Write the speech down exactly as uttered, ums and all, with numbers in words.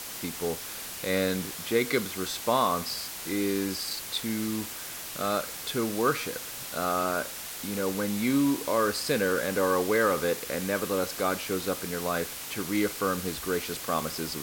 people. And Jacob's response is to uh, to worship. Uh, you know, when you are a sinner and are aware of it, and nevertheless God shows up in your life to reaffirm his gracious promises,